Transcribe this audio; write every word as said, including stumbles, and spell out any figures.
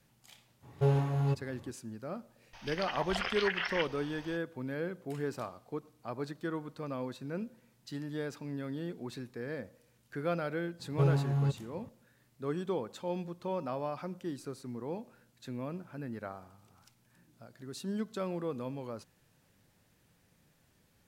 제가 읽겠습니다. 내가 아버지께로부터 너희에게 보낼 보혜사 곧 아버지께로부터 나오시는 진리의 성령이 오실 때에 그가 나를 증언하실 것이요 너희도 처음부터 나와 함께 있었으므로 증언하느니라. 아, 그리고 십육 장으로 넘어가서